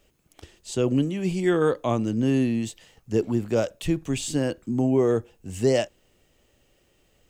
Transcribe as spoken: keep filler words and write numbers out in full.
So when you hear on the news that we've got two percent more vet